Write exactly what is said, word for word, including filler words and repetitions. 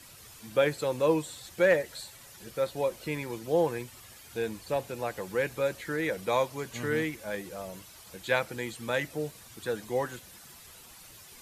based on those specs, if that's what Kenny was wanting, then something like a redbud tree, a dogwood tree, mm-hmm. a, um, a Japanese maple, which has gorgeous